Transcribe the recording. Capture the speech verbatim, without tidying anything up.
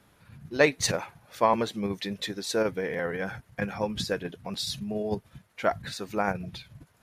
Later, farmers moved into the survey area and homesteaded on small tracts of land.